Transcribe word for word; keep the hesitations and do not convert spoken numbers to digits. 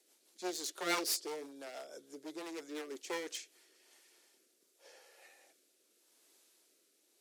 Jesus Christ in uh, the beginning of the early church